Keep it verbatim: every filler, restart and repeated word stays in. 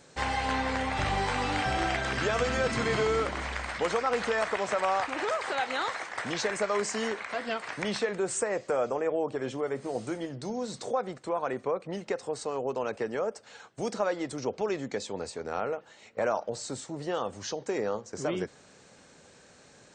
Bienvenue à tous les deux. Bonjour Marie-Claire, comment ça va? Bonjour, ça va bien. Michel, ça va aussi? Très bien. Michel de Sète, dans l'Hérault, qui avait joué avec nous en deux mille douze. Trois victoires à l'époque, mille quatre cents euros dans la cagnotte. Vous travaillez toujours pour l'éducation nationale. Et alors, on se souvient, vous chantez, hein, c'est ça? Oui. Vous êtes...